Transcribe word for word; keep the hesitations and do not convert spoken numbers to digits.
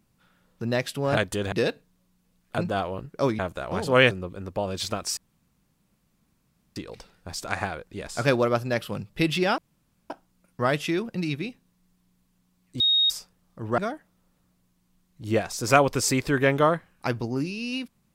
The next one, I did. Have, did had that one. Oh, you have that one. Oh. So I in the in the ball. It's just not sealed. I, I have it. Yes. Okay. What about the next one? Pidgeot, Raichu, and Eevee. Yes. Rengar. Yes. Is that with the see-through Gengar? I believe